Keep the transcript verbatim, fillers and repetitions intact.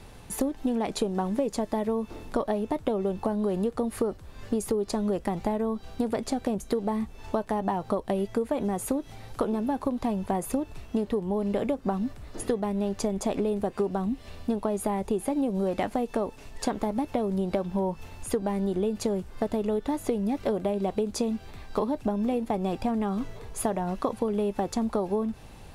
Rút nhưng lại chuyển bóng về cho Taro. Cậu ấy bắt đầu luồn qua người như công phượng. Misu cho người cản Taro nhưng vẫn cho kèm Stuba. Waka bảo cậu ấy cứ vậy mà sút. Cậu nhắm vào khung thành và sút nhưng thủ môn đỡ được bóng. Stuba nhanh chân chạy lên và cứu bóng, nhưng quay ra thì rất nhiều người đã vây cậu. Trọng tài bắt đầu nhìn đồng hồ. Stuba nhìn lên trời và thấy lối thoát duy nhất ở đây là bên trên. Cậu hất bóng lên và nhảy theo nó. Sau đó cậu vô lê vào trong cầu gôn.